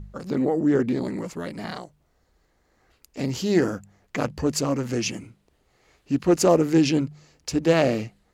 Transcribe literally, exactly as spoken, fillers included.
than what we are dealing with right now. And here, God puts out a vision. He puts out a vision today